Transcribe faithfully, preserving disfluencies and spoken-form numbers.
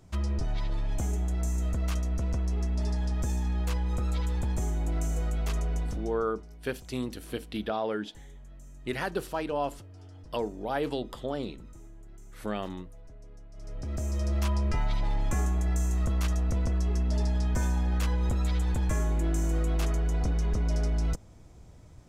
For fifteen to fifty dollars, it had to fight off a rival claim from